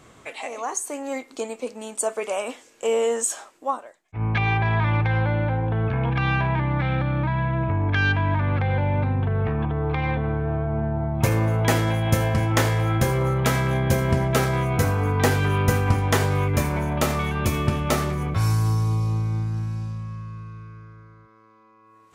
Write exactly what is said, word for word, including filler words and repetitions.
Okay, last thing your guinea pig needs every day is water.